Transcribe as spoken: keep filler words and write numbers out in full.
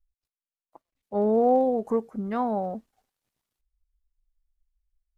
오, 그렇군요.